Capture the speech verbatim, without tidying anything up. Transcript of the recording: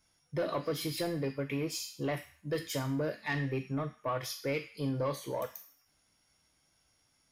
The opposition deputies left the chamber and did not participate in those votes.